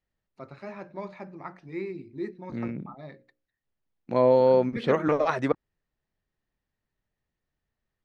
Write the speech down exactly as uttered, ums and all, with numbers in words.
فتخيل هتموت حد معاك ليه؟ ليه تموت حد امم معاك؟ ما هو مش هروح تفتكر لوحدي بقى.